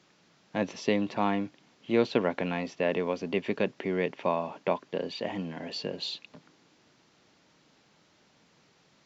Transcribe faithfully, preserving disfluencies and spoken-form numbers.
at the same time he also recognised that IT was A difficult period for doctors and nurses